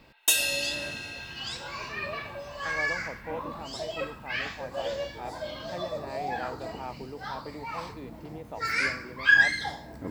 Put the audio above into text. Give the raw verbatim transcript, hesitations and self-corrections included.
ทางเราต้องขอโทษที่ทำให้คุณลูกค้าไม่พอใจนะครับถ้ายังไงเราจะพาคุณลูกค้าไปดูห้องอื่นที่มีสองเตียงดีไหมครับ